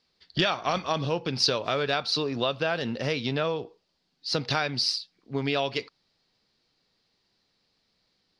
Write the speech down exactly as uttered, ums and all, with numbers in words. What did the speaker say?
Yeah, I'm I'm hoping so. I would absolutely love that. And hey, you know, sometimes when we all get